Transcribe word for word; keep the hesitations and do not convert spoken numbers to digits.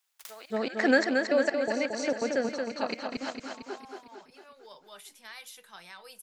容易可能可能是我在国内吃，我真的做不到一套一套一套。哦，因为我我是挺爱吃烤鸭，我以前